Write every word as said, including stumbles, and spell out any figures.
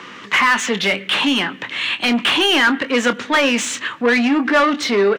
passage at camp. And camp is a place where you go to